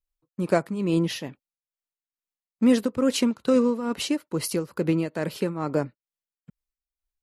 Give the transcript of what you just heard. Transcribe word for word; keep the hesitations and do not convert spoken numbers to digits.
Никак не меньше. Между прочим, кто его вообще впустил в кабинет архимага?